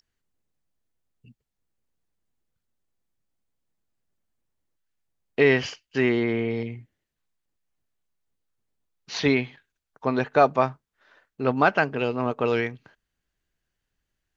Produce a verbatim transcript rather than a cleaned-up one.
Este, sí, cuando escapa, lo matan, creo, no me acuerdo bien.